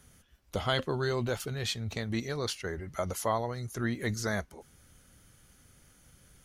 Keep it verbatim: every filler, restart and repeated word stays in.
The hyperreal definition can be illustrated by the following three examples.